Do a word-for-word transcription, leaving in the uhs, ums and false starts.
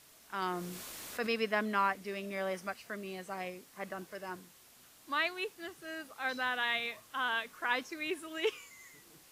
Um, but maybe them not doing nearly as much for me as I had done for them. My weaknesses are that I uh, cry too easily.